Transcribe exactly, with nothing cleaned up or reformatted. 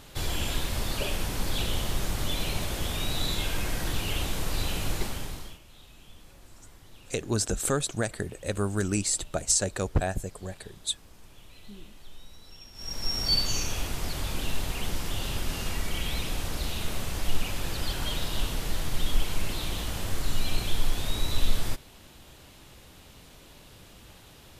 It was the first record ever released by Psychopathic Records.